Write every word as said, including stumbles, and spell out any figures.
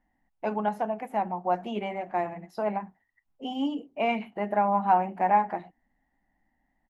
en una zona que se llama Guatire, de acá de Venezuela, y este, trabajaba en Caracas.